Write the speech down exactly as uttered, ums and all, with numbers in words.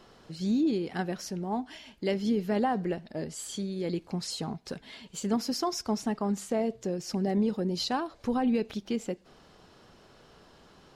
vie et inversement, la vie est valable euh, si elle est consciente. Et c'est dans ce sens qu'en cinquante-sept, son ami René Char pourra lui appliquer cette